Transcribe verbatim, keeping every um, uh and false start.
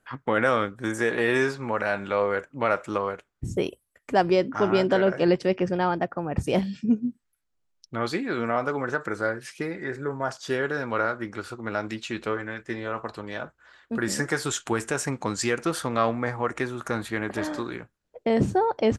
Bueno, entonces eres Moran Lover, Morat Lover. Sí, también Ah, volviendo a lo que el caray. hecho de que es una banda comercial. No, sí, es una banda comercial, pero ¿sabes qué? Es lo más chévere de Morat, incluso que me lo han dicho y todavía no he tenido la oportunidad. Pero Ujú. dicen que sus puestas en conciertos son aún mejor que sus canciones de estudio. Eso es